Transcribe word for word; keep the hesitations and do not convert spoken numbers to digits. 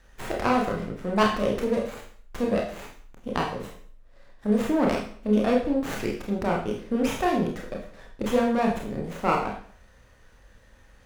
However, from that day to this, to this, he added. And this morning, when he opened the street in Derby, who was staying it with, with young Merton and his father.